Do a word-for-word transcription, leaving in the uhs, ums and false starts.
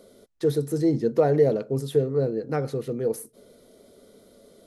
就是资金已经断裂了，公司确实断裂，那个时候是没有